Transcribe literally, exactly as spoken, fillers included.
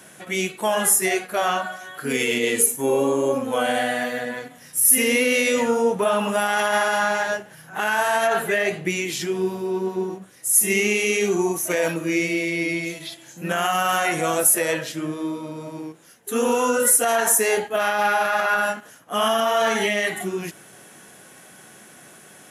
Puis conséquent, Christ pour moi. Si ou bamrad avec bijoux, si ou femme riche, nan yon seul jour. Tout ça c'est pas en rien toujours.